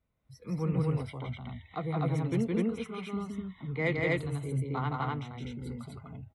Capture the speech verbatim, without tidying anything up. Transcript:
Im Bundesvorstand. Aber wir haben das Bündnis geschlossen, um Geld, Geld in das Bahn-Bahn schieben zu können.